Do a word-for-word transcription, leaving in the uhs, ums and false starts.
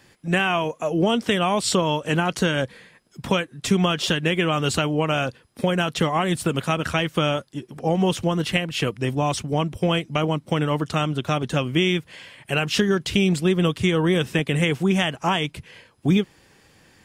Now, uh, one thing also, and not to put too much uh, negative on this, I want to point out to our audience that Maccabi Haifa almost won the championship. They've lost one point by one point in overtime to Maccabi Tel Aviv, and I'm sure your team's leaving Nokia Arena thinking, hey, if we had Ike, we